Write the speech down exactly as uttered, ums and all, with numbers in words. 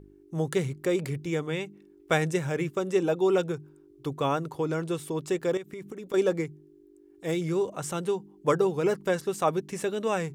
मूंखे हिक ई घिटीअ में पंहिंजे हरीफ़नि जे लॻोलॻि दुकान खोलण जो सोचे करे फ़िफ़िड़ी पई लॻे ऐं इहो असां जो वॾो ग़लतु फ़ैसिलो साबितु थी सघंदो आहे।